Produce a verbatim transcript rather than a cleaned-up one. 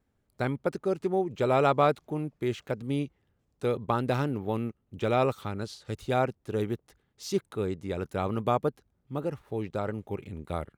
تمہِ پتہٕ کٔر تِمو جلال آباد کُن پیش قدمی تہٕ بانداہن ووٚن جلال خانس ہتھیار تر٘ٲوِتھ سِکھ قٲد یلہٕ تر٘اونہٕ باپتھ ، مگر فوجدارن کوٚر اِنکار۔